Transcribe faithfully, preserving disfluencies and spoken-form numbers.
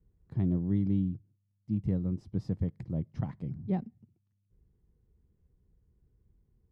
kind of really detailed and specific like tracking. Yeah.